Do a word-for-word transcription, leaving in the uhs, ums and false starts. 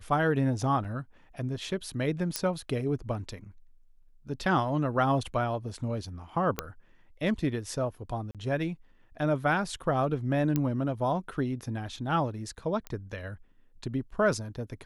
fired in his honor, and the ships made themselves gay with bunting. The town, aroused by all this noise in the harbor, emptied itself upon the jetty, and a vast crowd of men and women of all creeds and nationalities collected there to be present at the